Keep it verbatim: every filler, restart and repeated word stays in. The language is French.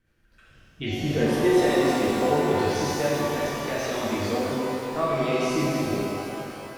Il fut un spécialiste des fautes de systèmes de classification des zones, tant bien s'il pouvait.